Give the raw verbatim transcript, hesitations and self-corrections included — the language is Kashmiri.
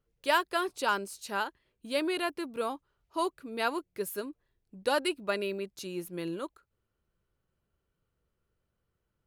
کیٛاہ کانٛہہ چانس چھا ییٚمہ رٮ۪تہٕ برٛونٛہہ ہوٚکھ مٮ۪وٕکۍ قٕسٕم، دۄدٕکؠ بَنیمٕتۍ چیٖز میلنُک؟